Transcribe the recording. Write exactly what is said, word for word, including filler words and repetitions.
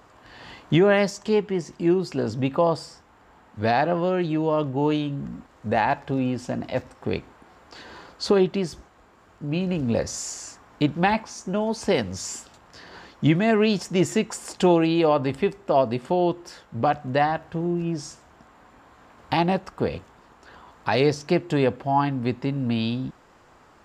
Your escape is useless because wherever you are going, that too is an earthquake. So it is meaningless. It makes no sense. You may reach the sixth story or the fifth or the fourth, but that too is an earthquake. I escape to a point within me